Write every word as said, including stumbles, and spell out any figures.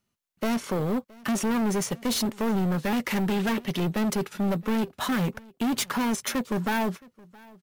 Therefore, as long as a sufficient volume of air can be rapidly vented from the brake pipe, each car's triple valve